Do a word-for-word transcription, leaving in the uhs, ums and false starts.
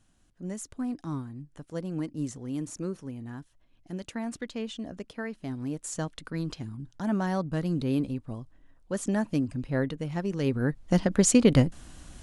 From this point on, the flitting went easily and smoothly enough, and the transportation of the Carey family itself to Greentown on a mild budding day in April was nothing compared to the heavy labor that had preceded it.